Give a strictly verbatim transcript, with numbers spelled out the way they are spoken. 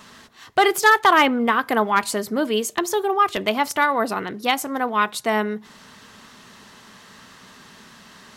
But it's not that I'm not going to watch those movies. I'm still going to watch them. They have Star Wars on them. Yes, I'm going to watch them.